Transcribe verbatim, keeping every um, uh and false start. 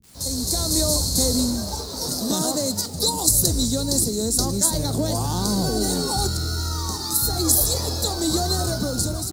En cambio, Kevin, más de doce millones de seguidores en Instagram. ¡Wow! seiscientos millones de reproducciones.